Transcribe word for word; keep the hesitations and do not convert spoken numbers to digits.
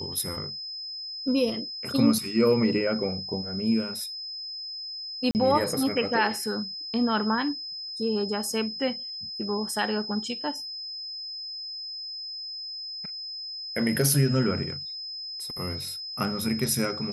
O sea, Bien. es como ¿Y, si yo me iría con, con amigas y y me iría a vos en pasar un este rato. caso, es normal que ella acepte que vos salgas con chicas? En mi caso yo no lo haría, ¿sabes? A no ser que sea como